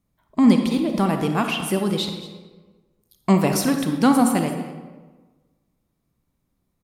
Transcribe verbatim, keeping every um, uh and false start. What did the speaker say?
On est pile dans la démarche zéro déchet. On verse le tout dans un saladier.